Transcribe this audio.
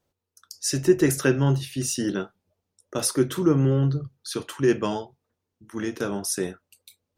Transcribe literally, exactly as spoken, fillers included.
C'était extrêmement difficile, parce que tout le monde, sur tous les bancs, voulait avancer.